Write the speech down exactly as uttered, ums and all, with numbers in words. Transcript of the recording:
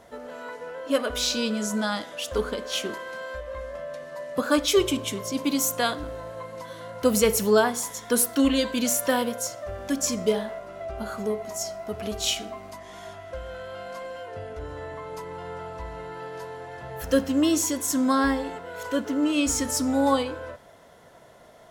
Я вообще не знаю, что хочу. Похочу чуть-чуть и перестану. То взять власть, то стулья переставить, то тебя похлопать по плечу. В тот месяц май, в тот месяц мой,